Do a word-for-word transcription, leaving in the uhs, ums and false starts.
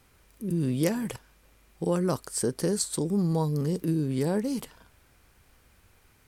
ugjerd, og har lagt seg til så mange ugjerder.